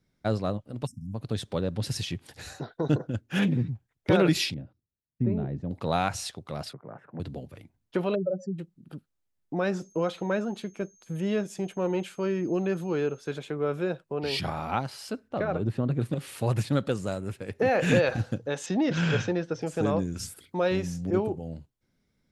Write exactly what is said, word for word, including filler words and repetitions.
Caso lá, eu não posso não vou contar um spoiler, é bom você assistir. Põe na Cara, listinha. tem. Sinais, é um clássico, clássico, clássico. Muito bom, velho. Que eu vou lembrar assim de. Mas eu acho que o mais antigo que eu vi assim ultimamente foi O Nevoeiro. Você já chegou a ver? Ou nem? Já, você tá Cara, doido. O final daquele filme é foda, o filme é pesado, velho. é, é. É sinistro, é sinistro assim o final. Sinistro. Mas Muito eu, bom.